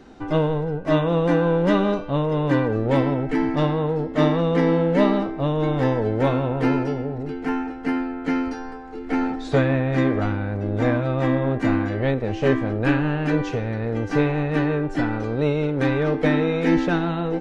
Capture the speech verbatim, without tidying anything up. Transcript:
Oh, oh, oh, oh, oh, oh, oh, oh, oh. 虽然留在原点十分难全见，葬礼没有悲伤。